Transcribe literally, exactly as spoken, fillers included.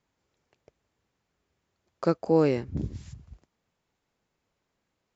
какое